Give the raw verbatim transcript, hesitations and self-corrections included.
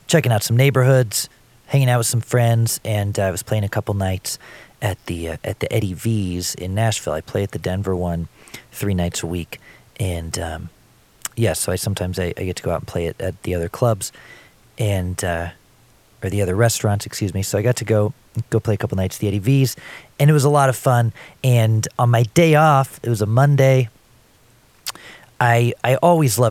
checking out some neighborhoods, hanging out with some friends, and I was playing a couple nights at the uh, at the Eddie V's in Nashville. I play at the Denver one three nights a week, and um, yeah, so I sometimes I, I get to go out and play at, at the other clubs, and uh, or the other restaurants, excuse me. So I got to go go play a couple nights at the Eddie V's, and it was a lot of fun. And on my day off, it was a Monday. I I always love